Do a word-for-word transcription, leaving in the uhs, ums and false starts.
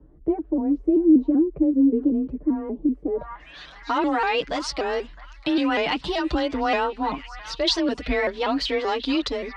Therefore, seeing his young cousin beginning to cry, he said, "Alright, let's go. Anyway, I can't play the way I want, especially with a pair of youngsters like you two."